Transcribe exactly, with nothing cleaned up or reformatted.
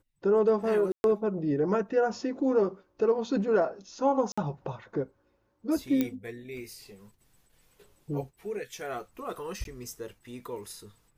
Te lo devo Eh, far, vuoi- devo far dire, ma ti rassicuro, te lo posso giurare, solo South Park. sì, Tutti... bellissimo. Mm. Oppure c'era, tu la conosci mister Pickles?